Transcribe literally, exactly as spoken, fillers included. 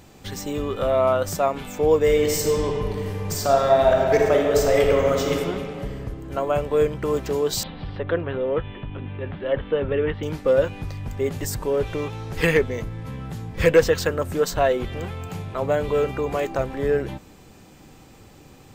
receive uh, some four ways to uh, verify your site ownership. Now I'm going to choose second method. That's uh, very very simple. Paste this code to header section of your site. Now I'm going to my thumbnail